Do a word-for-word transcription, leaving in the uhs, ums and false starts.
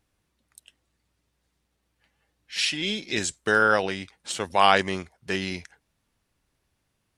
She is barely surviving the